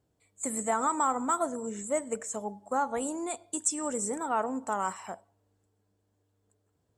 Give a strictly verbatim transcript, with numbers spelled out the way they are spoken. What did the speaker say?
Tebda amermeɣ d wejbad deg tɣeggaḍin i tt-yurzen ɣer umeṭreḥ.